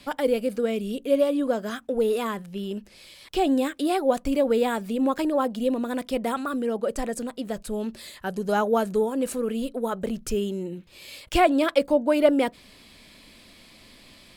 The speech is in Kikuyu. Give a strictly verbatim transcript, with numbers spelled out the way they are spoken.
aria Githweri riria yugaga wiyathi. Kenya yegwatĩire wiyathi mwaka-inĩ wa ngiri ĩmwe magana kenda ma mĩrongo ĩtandatũ na ithatũ thutha wa gwathwo nĩ bũrũri wa Britain. Kenya ĩkũngũĩire mĩaka